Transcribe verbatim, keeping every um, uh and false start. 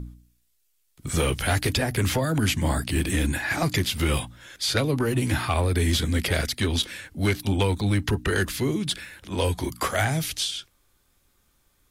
The Packatack Farmers Market in Halkettsville, celebrating holidays in the Catskills with locally prepared foods, local crafts,